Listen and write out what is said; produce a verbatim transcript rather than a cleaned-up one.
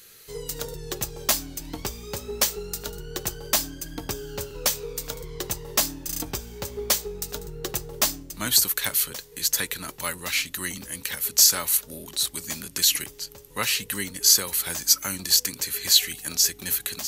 Most of Catford is taken up by Rushy Green and Catford South wards within the district. Rushy Green itself has its own distinctive history and significance